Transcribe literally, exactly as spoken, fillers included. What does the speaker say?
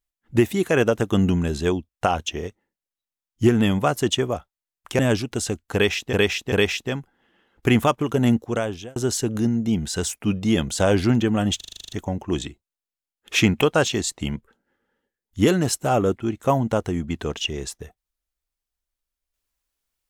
De fiecare dată când Dumnezeu tace, El ne învață ceva. Chiar ne ajută să creștem, creștem, creștem prin faptul că ne încurajează să gândim, să studiem, să ajungem la niște concluzii. Și în tot acest timp, El ne stă alături ca un tată iubitor ce este.